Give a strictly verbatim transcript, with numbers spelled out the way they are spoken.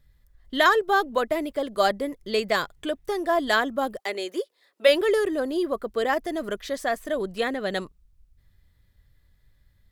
Lal Bagh botanical garden లేదా క్లుప్తంగా లాల్ బాగ్ అనేది బెంగళూరులోని ఒక పురాతన వృక్షశాస్త్ర ఉద్యానవనం.